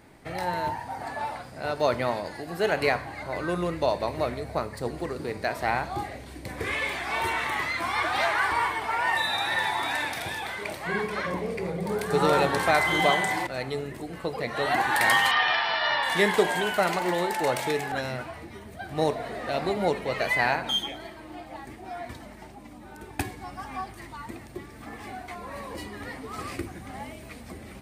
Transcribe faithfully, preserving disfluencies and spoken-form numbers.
À, bỏ nhỏ cũng rất là đẹp. Họ luôn luôn bỏ bóng vào những khoảng trống của đội tuyển Tạ Xá. Vừa rồi là một pha cứu bóng à, nhưng cũng không thành công của thủ Cán. Liên tục những pha mắc lỗi của chuyền à, một à, bước một của Tạ Xá.